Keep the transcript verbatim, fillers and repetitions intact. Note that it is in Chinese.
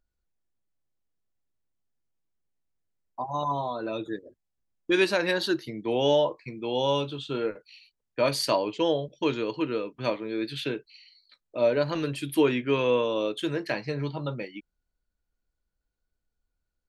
哦，了解。乐队夏天是挺多挺多，就是比较小众或者或者不小众乐队，就是呃让他们去做一个，就能展现出他们每一